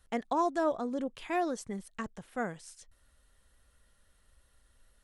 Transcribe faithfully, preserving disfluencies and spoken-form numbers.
and although a little carelessness at the first,